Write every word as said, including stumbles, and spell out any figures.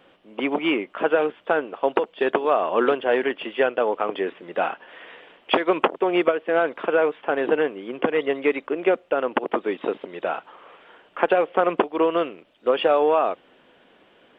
미국이 카자흐스탄 헌법 제도와 언론 자유를 지지한다고 강조했습니다. 최근 폭동이 발생한 카자흐스탄에서는 인터넷 연결이 끊겼다는 보도도 있었습니다. 카자흐스탄은 북으로는 러시아와